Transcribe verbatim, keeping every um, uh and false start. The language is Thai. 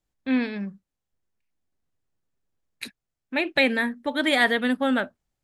อืมอืมไม่เป็นนะปกติอาจจะเป็นคนแบบ